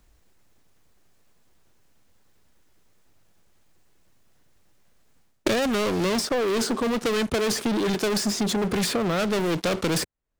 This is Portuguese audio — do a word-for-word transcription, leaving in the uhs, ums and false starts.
É, não, não só isso, como também parece que ele estava se sentindo pressionado a voltar, parece